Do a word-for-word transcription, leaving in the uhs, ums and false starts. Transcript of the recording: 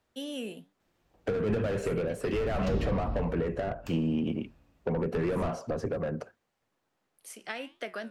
Y ¿Pero qué te pareció? Que la serie era mucho más completa y como que te dio más, básicamente. sí, ahí te cuento